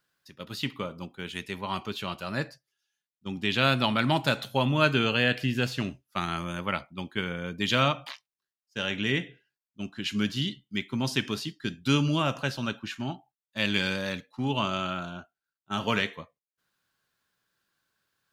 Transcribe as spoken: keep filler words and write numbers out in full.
c'est pas possible, quoi. Donc, euh, j'ai été voir un peu sur Internet. Donc, déjà, normalement, tu as trois mois de réutilisation. Enfin, euh, voilà. Donc, euh, déjà, c'est réglé. Donc, je me dis, mais comment c'est possible que deux mois après son accouchement, elle, elle court euh, un relais, quoi.